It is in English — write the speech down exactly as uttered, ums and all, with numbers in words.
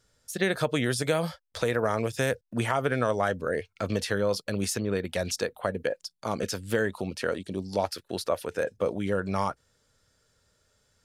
I did it a couple years ago, played around with it. We have it in our library of materials and we simulate against it quite a bit. Um, it's a very cool material. You can do lots of cool stuff with it, but we are not